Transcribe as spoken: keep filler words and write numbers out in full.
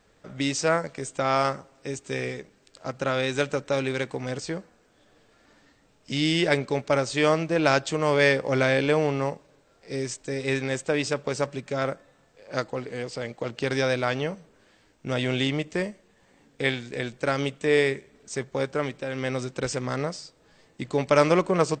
Visa, que está este, a través del Tratado de Libre Comercio, y en comparación de la H uno B o la L uno, este, en esta visa puedes aplicar a cual, o sea, en cualquier día del año, no hay un límite, el, el trámite se puede tramitar en menos de tres semanas, y comparándolo con las otras